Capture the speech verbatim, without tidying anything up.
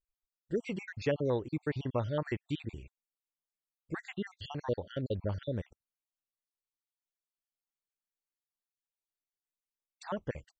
Brigadier General Ibrahim Mohammed Bibi, Brigadier General Ahmed Mohammed. Topic: